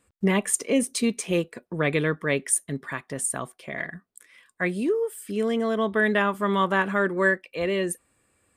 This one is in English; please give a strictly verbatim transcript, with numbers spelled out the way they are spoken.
Next is to take regular breaks and practice self care. Are you feeling a little burned out from all that hard work? It is